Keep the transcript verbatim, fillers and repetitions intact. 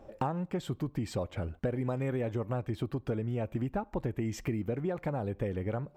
anche su tutti i social. Per rimanere aggiornati su tutte le mie attività potete iscrivervi al canale Telegram